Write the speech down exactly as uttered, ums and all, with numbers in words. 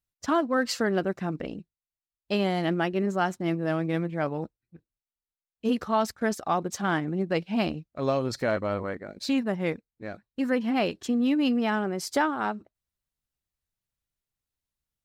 Todd works for another company, and I'm not getting his last name because I don't want to get him in trouble. He calls Chris all the time, and he's like, hey. I love this guy, by the way, guys. She's a hoot. Yeah. He's like, hey, can you meet me out on this job?